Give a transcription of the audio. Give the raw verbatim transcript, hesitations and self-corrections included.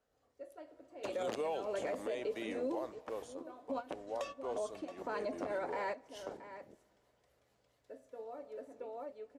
Just like a potato, you know, like I said, if you one person, want to one person, or can't find your tarot at the store, you the store, you can